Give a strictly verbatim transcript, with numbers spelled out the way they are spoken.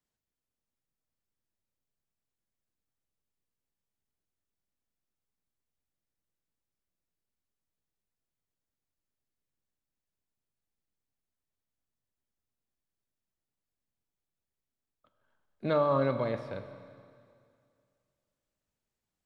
No, no puede ser.